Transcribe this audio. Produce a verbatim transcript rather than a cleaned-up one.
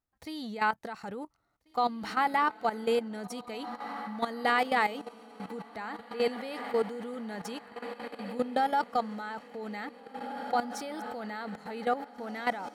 यात्री यात्राहरू कम्भालापल्ले नजिकै मल्ल्याय गुट्टा, रेलवे कोदुरूनजिक गुन्डलकम्मा कोना, पेन्चलकोना, भैरवकोना र